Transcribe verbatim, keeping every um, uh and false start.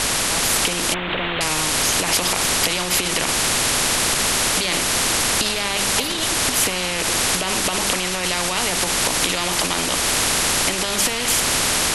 que entren las, las hojas, sería un filtro. Bien, y ahí se van, vamos poniendo el agua de a poco y lo vamos tomando. Entonces